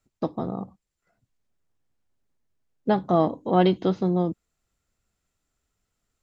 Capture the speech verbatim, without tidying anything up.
たかな。なんか割とその、